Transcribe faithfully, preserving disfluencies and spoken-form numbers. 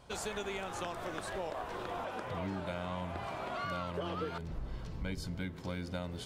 This into the end zone for the score. We were down, down early and made some big plays down the